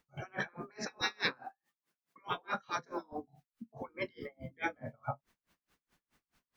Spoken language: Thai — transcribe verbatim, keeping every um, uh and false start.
แสดงว่าไม่ทราบว่าคุณมองว่าเขาจะมองคุณไม่ดีในเรื่องไหนหรอครับ